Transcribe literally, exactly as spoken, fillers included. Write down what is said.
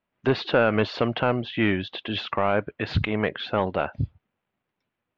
This term is sometimes used to describe ischemic cell death.